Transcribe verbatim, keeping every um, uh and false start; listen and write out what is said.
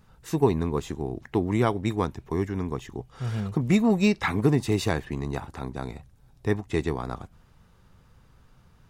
쓰고 있는 것이고 또 우리하고 미국한테 보여주는 것이고 으흠. 그럼 미국이 당근을 제시할 수 있느냐 당장에 대북 제재 완화가